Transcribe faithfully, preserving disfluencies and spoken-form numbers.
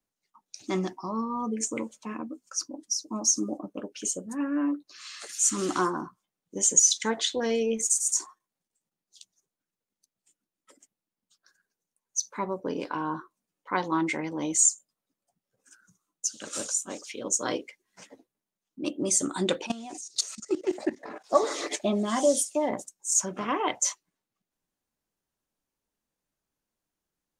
And then all these little fabrics, well, some more, a little piece of that. Some, uh, this is stretch lace. It's probably, uh, probably lingerie lace. That's what it looks like, feels like. Make me some underpants. Oh, and that is it. So that